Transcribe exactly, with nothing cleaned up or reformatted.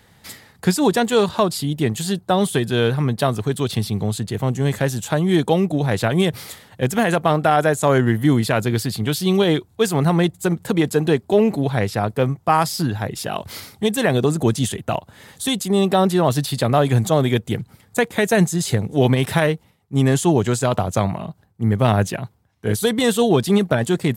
可是我这样就好奇一点，就是当随着他们这样子会做前行攻势，解放军会开始穿越宫古海峡，因为呃这边还是要帮大家再稍微 review 一下这个事情，就是因为为什么他们会针特别针对宫古海峡跟巴士海峡、哦，因为这两个都是国际水道，所以今天刚刚基隆老师其实讲到一个很重要的一个点，在开战之前我没开，你能说我就是要打仗吗？你没办法讲。对，所以变成说我今天本来就可以